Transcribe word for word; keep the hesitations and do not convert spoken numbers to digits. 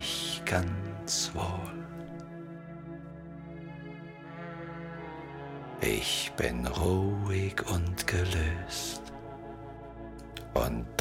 mich ganz wohl. Ich bin ruhig und gelöst und